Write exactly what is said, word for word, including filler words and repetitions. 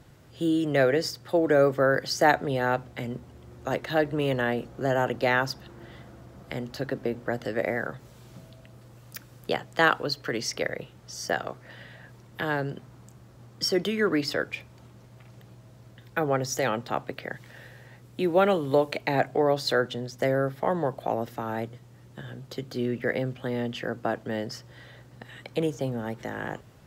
He noticed, pulled over, sat me up, and like hugged me, and I let out a gasp and took a big breath of air. Yeah, that was pretty scary. So, um, so do your research. I want to stay on topic here. You want to look at oral surgeons. They're far more qualified um, to do your implants, your abutments, uh, anything like that.